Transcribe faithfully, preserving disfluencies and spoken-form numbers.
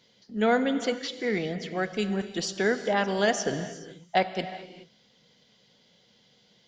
Norman's experience working with disturbed adolescents at